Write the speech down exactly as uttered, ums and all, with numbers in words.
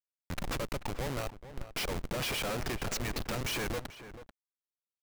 בתקופת הקורונה, שהעובדה ששאלתי את עצמי את אותם שאלות